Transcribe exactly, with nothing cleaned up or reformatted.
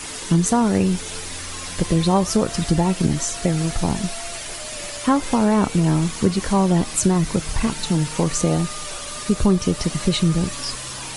I'm sorry, but there's all sorts of tobacconists, Farrell replied. How far out, now, would you call that smack with the patch on it for sale? He pointed to the fishing boats.